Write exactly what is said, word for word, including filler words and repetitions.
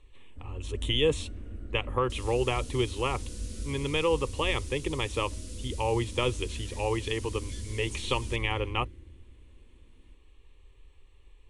Uh, Zacchaeus, that Hurts rolled out to his left. And in the middle of the play, I'm thinking to myself, he always does this. He's always able to make something out of nothing.